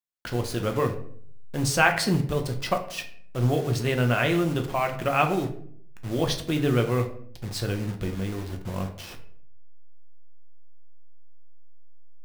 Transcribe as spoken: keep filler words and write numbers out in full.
across the river, and Saxon built a church on what was then an island of hard gravel, washed by the river and surrounded by miles of marsh.